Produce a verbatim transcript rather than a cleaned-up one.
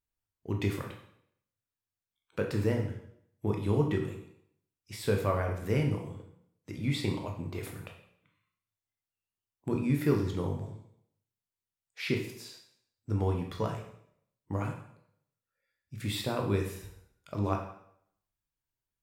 or different. But to them, what you're doing is so far out of their norm that you seem odd and different. What you feel is normal shifts the more you play, right? If you start with a light